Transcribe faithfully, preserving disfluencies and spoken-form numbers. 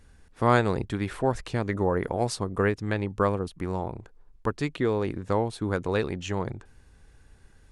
Finally, to the fourth category also a great many brothers belonged, particularly those who had lately joined.